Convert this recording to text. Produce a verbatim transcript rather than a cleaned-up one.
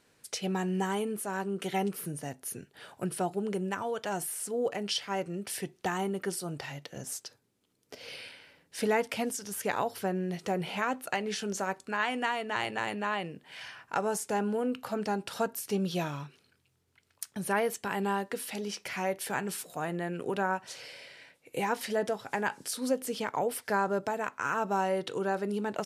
Thema Nein sagen, Grenzen setzen und warum genau das so entscheidend für deine Gesundheit ist. Vielleicht kennst du das ja auch, wenn dein Herz eigentlich schon sagt, nein, nein, nein, nein, nein, aber aus deinem Mund kommt dann trotzdem Ja. Sei es bei einer Gefälligkeit für eine Freundin oder ja, vielleicht auch eine zusätzliche Aufgabe bei der Arbeit oder wenn jemand aus